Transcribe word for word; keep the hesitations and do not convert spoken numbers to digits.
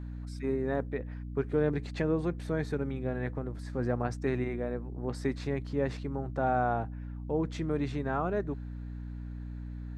Você, né, pe- porque eu lembro que tinha duas opções, se eu não me engano, né, quando você fazia a Master League, né, você tinha que, acho que montar ou o time original, né, do